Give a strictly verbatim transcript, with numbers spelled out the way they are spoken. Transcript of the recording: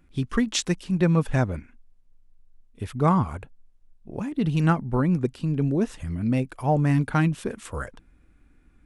He preached the kingdom of heaven. If God, why did he not bring the kingdom with him and make all mankind fit for it?